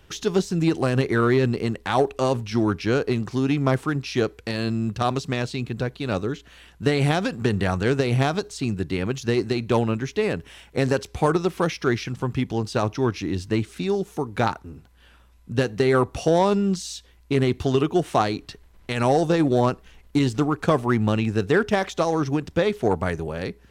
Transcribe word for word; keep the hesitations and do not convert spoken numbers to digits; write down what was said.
Most of us in the Atlanta area and, and out of Georgia, including my friend Chip and Thomas Massey in Kentucky and others, they haven't been down there. They haven't seen the damage. They they don't understand. And that's part of the frustration from people in South Georgia is they feel forgotten, that they are pawns in a political fight, and all they want is the recovery money that their tax dollars went to pay for, by the way.